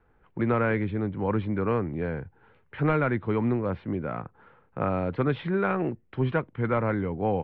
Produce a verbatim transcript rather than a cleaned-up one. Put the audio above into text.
우리나라에 계시는 좀 어르신들은 예, 편할 날이 거의 없는 것 같습니다. 아, 저는 신랑 도시락 배달하려고